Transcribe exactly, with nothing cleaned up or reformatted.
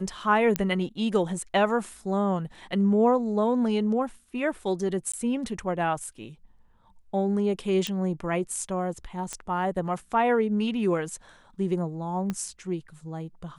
higher than any eagle has ever flown, and more lonely and more fearful did it seem to Twardowski. Only occasionally bright stars passed by them, or fiery meteors, leaving a long streak of light behind.